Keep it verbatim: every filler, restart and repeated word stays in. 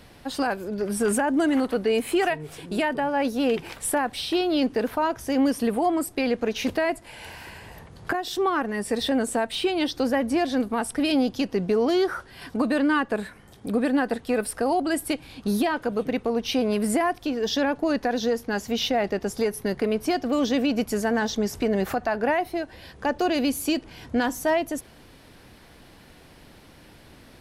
Пошла за одну минуту до эфира. Я дала ей сообщение, интерфаксы, и мы с Львом успели прочитать. Кошмарное совершенно сообщение, что задержан в Москве Никита Белых, губернатор... Губернатор Кировской области, якобы при получении взятки. Широко и торжественно освещает это Следственный комитет. Вы уже видите за нашими спинами фотографию, которая висит на сайте.